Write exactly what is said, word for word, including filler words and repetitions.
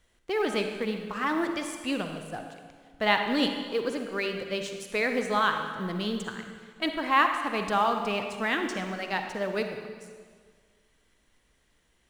There was a pretty violent dispute on the subject, but at length it was agreed that they should spare his life in the meantime, and perhaps have a dog dance round him when they got to their wigwams.